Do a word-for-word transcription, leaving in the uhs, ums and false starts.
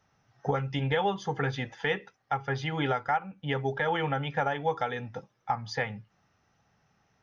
Quan tingueu el sofregit fet, afegiu-hi la carn i aboqueu-hi una mica d'aigua calenta, amb seny.